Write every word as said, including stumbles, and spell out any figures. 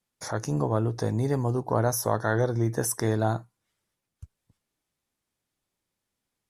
Jakingo balute nire moduko arazoak ager litezkeela...